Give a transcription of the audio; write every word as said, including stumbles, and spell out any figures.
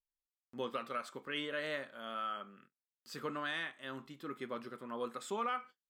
molto altro da scoprire. Uh, secondo me è un titolo che va giocato una volta sola,